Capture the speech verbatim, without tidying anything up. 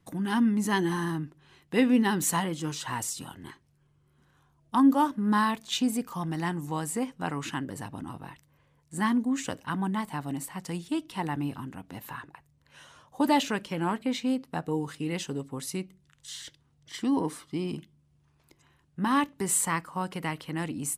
خونم میزنم ببینم سر جاش هست یا نه. آنگاه مرد چیزی کاملا واضح و روشن به زبان آورد. زن گوش داد اما نتوانست حتی یک کلمه آن را بفهمد. خودش را کنار کشید و به او خیره شد و پرسید چی گفتی؟ مرد به سگ‌ها که در کنار ایست